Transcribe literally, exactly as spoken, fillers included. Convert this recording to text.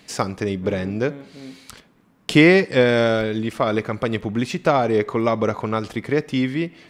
interessante nei brand, mm-hmm. che eh, gli fa le campagne pubblicitarie, collabora con altri creativi